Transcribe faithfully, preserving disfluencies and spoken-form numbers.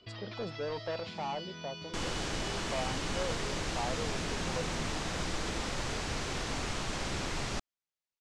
skirtas dėl per šalį tekančio Banio ir Kario upių plovimu.